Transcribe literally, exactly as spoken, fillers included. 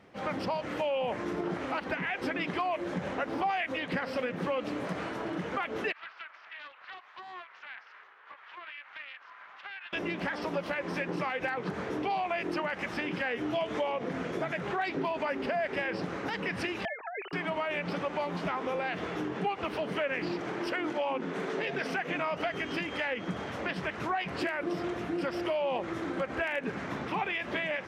The top four after Anthony Gordon and Fayette Newcastle in front. Magnificent skill, John Francis from twenty and mid, turning the Newcastle defence inside out. Ball into Ekitike, one one, and a great ball by Kerkez. Ekitike away into the box down the left. Wonderful finish, two one. In the second half, Ekitike missed a great chance to score, but then Clonnie and Beard